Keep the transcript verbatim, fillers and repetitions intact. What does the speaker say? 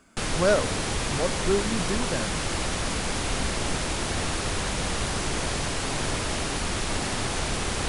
Well, what will you do then?